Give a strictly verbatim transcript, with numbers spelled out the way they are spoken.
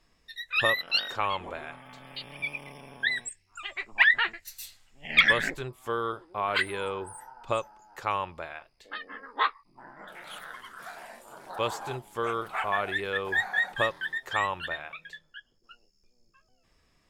Pup Combat. Bustin' Fur Audio, Pup Combat. Bustin' Fur Audio, Pup Combat.